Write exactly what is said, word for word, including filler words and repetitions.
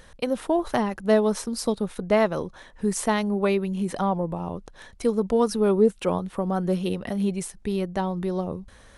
In the fourth act there was some sort of a devil who sang waving his arm about, till the boards were withdrawn from under him and he disappeared down below.